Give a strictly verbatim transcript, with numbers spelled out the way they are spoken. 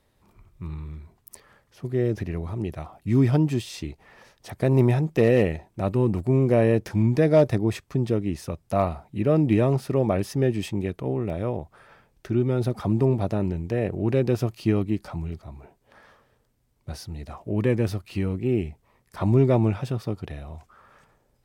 음, 소개해드리려고 합니다. 유현주 씨. 작가님이 한때 나도 누군가의 등대가 되고 싶은 적이 있었다. 이런 뉘앙스로 말씀해 주신 게 떠올라요. 들으면서 감동받았는데 오래돼서 기억이 가물가물. 맞습니다. 오래돼서 기억이 가물가물 하셔서 그래요.